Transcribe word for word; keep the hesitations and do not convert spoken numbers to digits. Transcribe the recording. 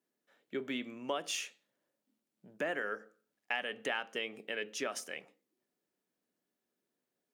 You'll be much better at adapting and adjusting.